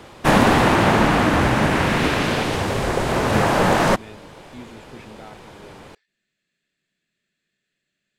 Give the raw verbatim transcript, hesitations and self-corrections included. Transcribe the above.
users pushing back on them.